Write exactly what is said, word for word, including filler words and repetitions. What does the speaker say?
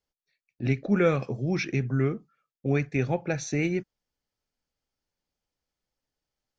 Les couleurs rouge et bleu ont été remplacées